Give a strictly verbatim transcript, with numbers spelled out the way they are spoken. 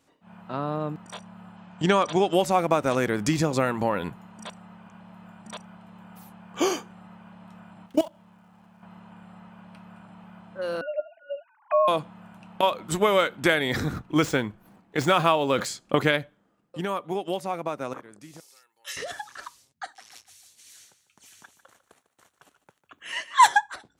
Um. You know what? We'll we'll talk about that later. The details are important. What? Uh. Uh. Oh, wait, wait, Danny. Listen, it's not how it looks. Okay. You know what? We'll we'll talk about that later. The details are important.